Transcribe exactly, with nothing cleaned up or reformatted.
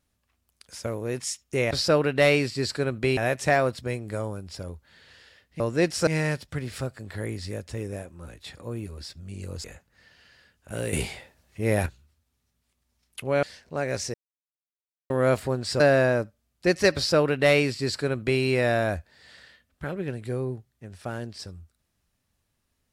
So it's, yeah. So today is just going to be, that's how it's been going. So, you know, it's, yeah, it's pretty fucking crazy. I'll tell you that much. Oyos míos. Yeah. Uh, yeah. Well, like I said, a rough one. So, uh, this episode today is just going to be, uh, probably going to go and find some